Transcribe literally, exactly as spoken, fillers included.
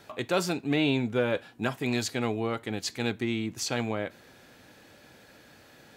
It doesn't mean that nothing is going to work and it's going to be the same way